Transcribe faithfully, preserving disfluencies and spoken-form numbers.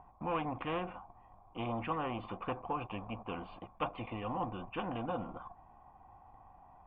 Maureen Cleave est une journaliste très proche des Beatles et particulièrement de John Lennon.